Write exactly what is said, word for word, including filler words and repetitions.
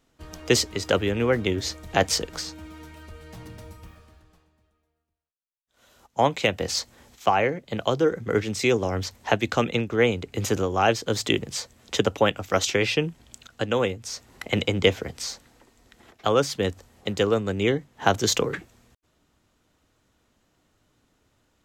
This is W N U R News at six. On campus, fire and other emergency alarms have become ingrained into the lives of students, to the point of frustration, annoyance, and indifference. Ella Smith and Dylan Lanier have the story.